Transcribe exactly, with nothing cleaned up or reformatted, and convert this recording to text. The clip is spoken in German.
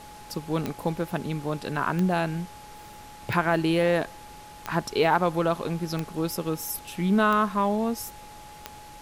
zu wohnen. Ein Kumpel von ihm wohnt in einer anderen. Parallel hat er aber wohl auch irgendwie so ein größeres Streamer-Haus.